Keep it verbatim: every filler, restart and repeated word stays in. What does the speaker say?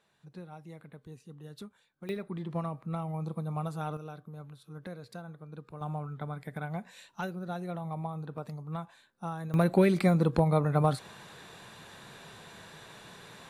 வந்துட்டு ராதிகா கிட்ட பேசி எப்படியாச்சும் வெளியில் கூட்டிகிட்டு போனோம் அப்படின்னா அவங்க வந்துட்டு கொஞ்சம் மனசு ஆறுதலாக இருக்குமே அப்படின்னு சொல்லிட்டு ரெஸ்டாரண்ட்டுக்கு வந்துட்டு போகலாமா அப்படின்ற மாதிரி கேட்குறாங்க. அதுக்கு வந்து ராதிகாவோட அவங்க அம்மா வந்துட்டு பார்த்திங்க அப்படின்னா இந்த மாதிரி கோயிலுக்கே வந்துட்டு போங்க அப்படின்ற மாதிரி